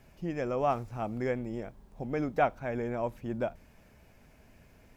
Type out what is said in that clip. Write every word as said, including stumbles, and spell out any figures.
ที่ในระหว่างสามเดือนนี้อ่ะผมไม่รู้จักใครเลยในออฟฟิศอ่ะ